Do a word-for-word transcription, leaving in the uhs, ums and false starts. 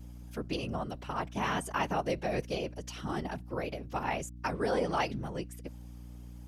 for being on the podcast. I thought they both gave a ton of great advice. I really liked Malik's